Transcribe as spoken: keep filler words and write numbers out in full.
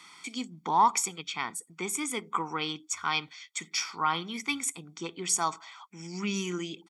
to give boxing a chance. This is a great time to try new things and get yourself really